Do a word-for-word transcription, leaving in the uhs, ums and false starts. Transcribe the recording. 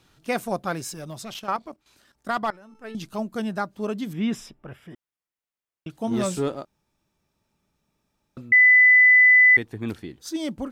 quer fortalecer a nossa chapa, trabalhando para indicar uma candidatura de vice-prefeito. E como Isso... nós... Prefeito Firmino Filho. Sim, porque